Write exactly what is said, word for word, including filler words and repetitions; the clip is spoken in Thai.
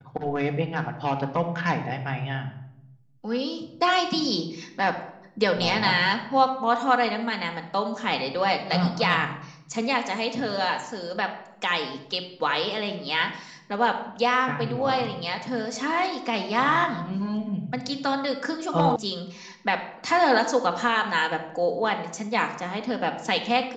โครเวฟเองอ่ะมันพอจะต้มไข่ได้ไหมอ่ะอุ๊ยได้ดิแบบเดี๋ยวหรอเนี้ยนะพวกหม้อทอดไร้น้ำมันนะมันต้มไข่ได้ด้วยและเออเอออีกอย่างฉันอยากจะให้เธออะซื้อแบบไก่เก็บไว้อะไรอย่างเงี้ยแล้วแบบย่างไก่ไปด้วยเหรออะไรอย่างเงี้ยเธอใช่ไก่ย่าอืงมันมกินตอนดึกครึ่งชั่วโมงจเออริงแบบถ้าเธอรักสุขภาพนะแบบโกอ้วนฉันอยากจะให้เธอแบบใส่แค่